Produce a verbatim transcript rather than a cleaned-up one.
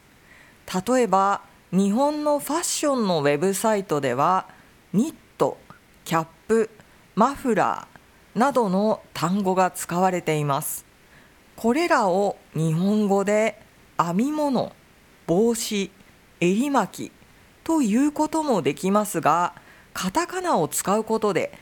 例えば日本のファッションのウェブサイトではニット、キャップ、マフラーなどの単語が使われています。これらを日本語で編み物、帽子、襟巻きということもできますが、カタカナを使うことで